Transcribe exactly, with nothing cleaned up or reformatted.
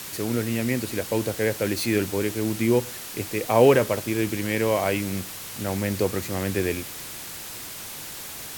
Según los lineamientos y las pautas que había establecido el Poder Ejecutivo, este, ahora a partir del primero hay un, un aumento aproximadamente del